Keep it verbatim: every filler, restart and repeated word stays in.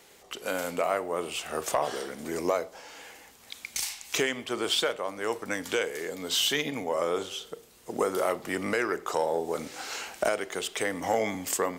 and I was her father in real life, came to the set on the opening day, and the scene was, whether you may recall, when Atticus came home from